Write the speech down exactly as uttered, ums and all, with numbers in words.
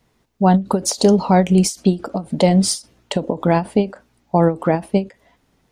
One could still hardly speak of dense topographic, orographic,